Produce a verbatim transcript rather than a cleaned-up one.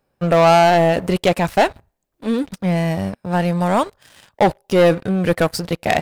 då eh, dricker jag kaffe mm. eh, varje morgon. Och eh, brukar också dricka